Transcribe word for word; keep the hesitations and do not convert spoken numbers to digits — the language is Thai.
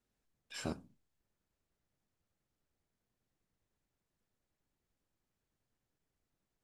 ครับ